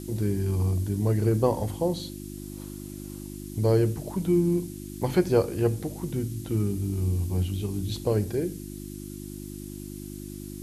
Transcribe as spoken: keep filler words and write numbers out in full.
des, euh, des Maghrébins en France, bah, il y a beaucoup de... En fait, il y a, il y a beaucoup de, de, de- ouais, je veux dire, de disparités.